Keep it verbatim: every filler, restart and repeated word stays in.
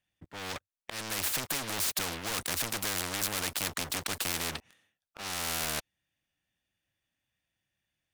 people, and they think they will still work. I think that there's a reason why they can't be duplicated. Uh,